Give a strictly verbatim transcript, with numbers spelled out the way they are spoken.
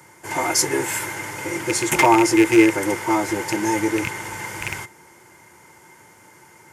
positive. Okay, this is positive here. If I go positive to negative,